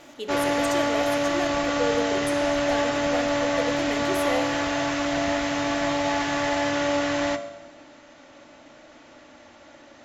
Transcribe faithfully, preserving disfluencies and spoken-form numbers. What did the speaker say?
இந்த செமஸ்டர்ல சுற்றுலாவுக்கு போக பிரின்சிபால் கிட்ட அனுமதி வாங்கி கொடுத்ததுக்கு நன்றி சார்.